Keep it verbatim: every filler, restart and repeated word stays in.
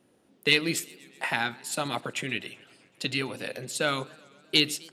they at least have some opportunity to deal with it. And so it's